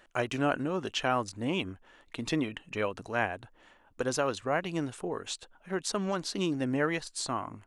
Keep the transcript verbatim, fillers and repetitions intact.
"I do not know the child's name," continued Gerald the Glad, "but as I was riding in the forest I heard some one singing the merriest song.